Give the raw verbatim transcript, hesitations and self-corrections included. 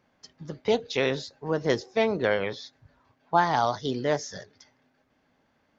the pictures with his fingers while he listened.